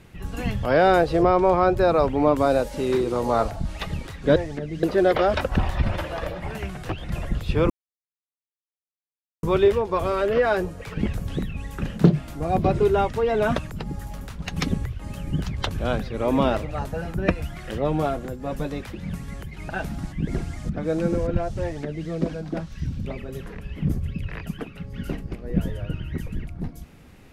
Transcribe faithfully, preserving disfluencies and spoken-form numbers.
Ayan, si Mama Hunter, oh, bumaba na si Romar. Nabigyan na ba? Sure. Buli mo, baka ano yan? Baka batula po yan, ha? Yan, si Romar. Si Romar, nagbabalik. Tagal na nawala ito eh, nabigaw na ganda. Nagbabalik. Kaya yan.